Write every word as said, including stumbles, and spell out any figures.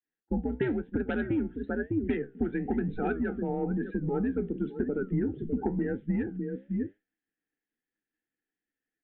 Comporteu els preparatius, preparatius. Bé, doncs hem començat ja fa unes setmanes amb tots els preparatius, com bé has dit.